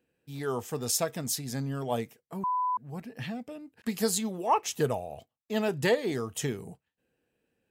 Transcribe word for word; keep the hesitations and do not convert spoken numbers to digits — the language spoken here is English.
year for the second season, you're like, oh, what happened? Because you watched it all in a day or two.